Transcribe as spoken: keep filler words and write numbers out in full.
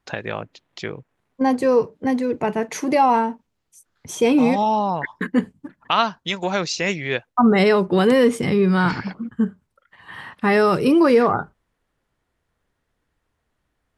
裁掉就那就那就把它出掉啊。咸鱼哦啊，英国还有咸鱼啊，没有国内的咸鱼嘛？还有英国也有啊。